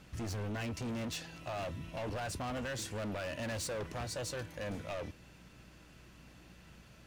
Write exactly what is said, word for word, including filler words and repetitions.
These are the nineteen inch uh, all-glass monitors run by an N S O processor, and uh,